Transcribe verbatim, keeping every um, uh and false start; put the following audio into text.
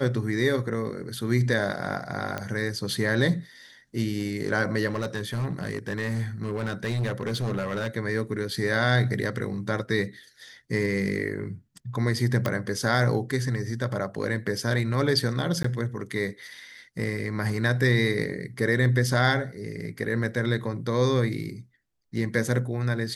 de tus videos, creo que subiste a, a- a redes sociales y la- me llamó la atención. Ahí tenés muy buena técnica, por eso la verdad que me dio curiosidad y quería preguntarte eh, cómo hiciste para empezar o qué se necesita para poder empezar y no lesionarse, pues porque eh, imagínate querer empezar, eh, querer meterle con todo y, y empezar con una lesión.